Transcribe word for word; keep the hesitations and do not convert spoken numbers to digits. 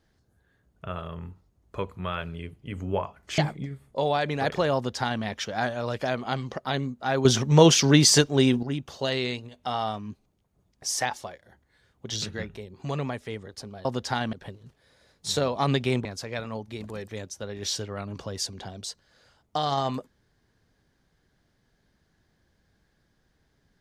um, Pokemon you've you've watched. Yeah. You've oh, I mean, played. I play all the time. Actually, I, I like I'm I'm I'm I was most recently replaying um, Sapphire, which is a great mm-hmm. game. One of my favorites in my all the time opinion. So on the Game Advance, I got an old Game Boy Advance that I just sit around and play sometimes. Um.